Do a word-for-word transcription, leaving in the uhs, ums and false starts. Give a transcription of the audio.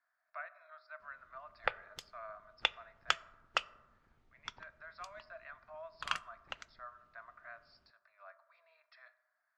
Biden was never in the military. It's um, it's a funny thing. We need to. There's always that impulse on like the conservative Democrats to be like, we need to